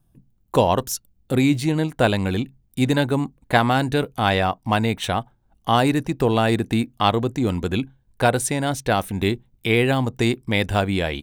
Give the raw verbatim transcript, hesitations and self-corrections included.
Corps, regional തലങ്ങളിൽ ഇതിനകം commander ആയ മനേക്ഷാ ആയിരത്തി തൊള്ളായിരത്തി അറുപത്തിയൊമ്പതിൽ കരസേനാ സ്റ്റാഫിന്റെ ഏഴാമത്തെ മേധാവിയായി.